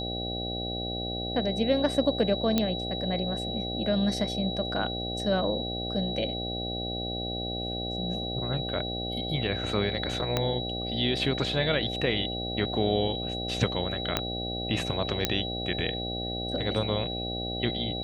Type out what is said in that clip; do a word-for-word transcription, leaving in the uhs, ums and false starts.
ただ自分がすごく旅行には行きたくなりますね。いろんな写真とかツアーを組んで。なんかいいんじゃないですか、そういうなんかそのいう仕事しながら行きたい旅行地とかをなんかリストまとめていってて、なんかどんどんよい